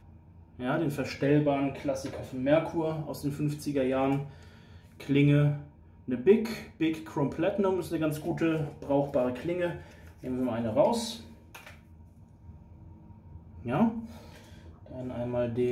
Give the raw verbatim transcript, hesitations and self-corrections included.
Ja, den verstellbaren Klassiker von Merkur aus den fünfziger Jahren. Klinge, eine Big, Big Chrome Platinum ist eine ganz gute, brauchbare Klinge. Nehmen wir mal eine raus. Ja, dann einmal den